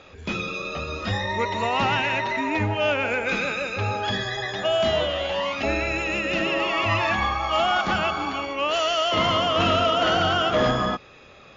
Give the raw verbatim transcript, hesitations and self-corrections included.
Would life be worth oh, if I hadn't run?